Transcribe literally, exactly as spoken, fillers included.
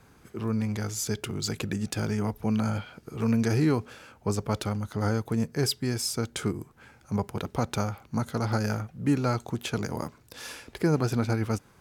runinga zetu za kidijitali. Iwapo na runinga hiyo, wazapata makala haya kwenye S B S two, ambapo utapata makala haya bila kuchelewa. Tukianza basi na taarifa